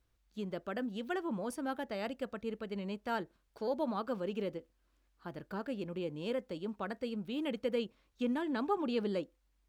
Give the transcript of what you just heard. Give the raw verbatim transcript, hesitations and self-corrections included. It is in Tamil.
இந்தப் படம் இவ்வளவு மோசமாக தயாரிக்கப்பட்டிருப்பதை நினைத்தால் கோபமாக வருகிறது. அதற்காக என்னுடைய நேரத்தையும் பணத்தையும் வீணடித்ததை என்னால் நம்ப முடியவில்லை.